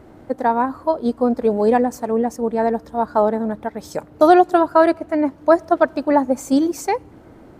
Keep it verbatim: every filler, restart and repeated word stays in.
de trabajo y contribuir a la salud y la seguridad de los trabajadores de nuestra región. Todos los trabajadores que estén expuestos a partículas de sílice